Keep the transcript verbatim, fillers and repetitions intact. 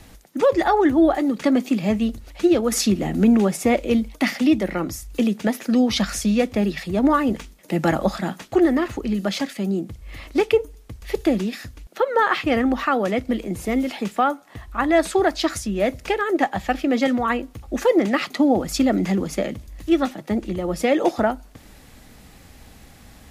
البعد الأول هو أن التماثيل هذه هي وسيلة من وسائل تخليد الرمز اللي تمثلوا شخصية تاريخية معينة. بعبارة أخرى، كنا نعرف أن البشر فانين، لكن في التاريخ فما أحيانا محاولات من الإنسان للحفاظ على صورة شخصيات كان عندها أثر في مجال معين، وفن النحت هو وسيلة من هالوسائل، إضافة إلى وسائل أخرى